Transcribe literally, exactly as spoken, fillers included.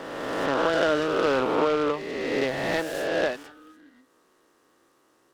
se encuentra dentro del pueblo.